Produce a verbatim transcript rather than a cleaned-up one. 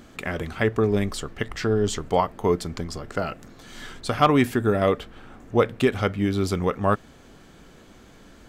adding hyperlinks or pictures or block quotes and things like that. So how do we figure out what GitHub uses and what mark